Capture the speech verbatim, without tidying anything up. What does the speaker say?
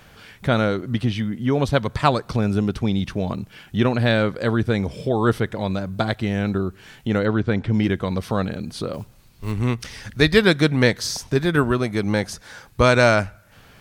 kind of, because you, you almost have a palate cleanse in between each one. You don't have everything horrific on that back end or, you know, everything comedic on the front end. So mm-hmm. They did a good mix. They did a really good mix. But uh,